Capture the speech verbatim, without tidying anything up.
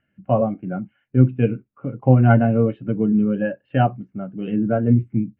falan filan. Yok işte kornerden rövaşata golünü böyle şey yapmışsın artık böyle ezberlemişsin